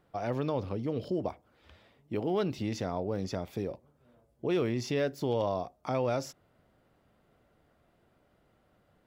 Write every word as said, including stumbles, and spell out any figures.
Evernote 和用户吧。有个问题想要问一下 Phil， 我有一些做 iOS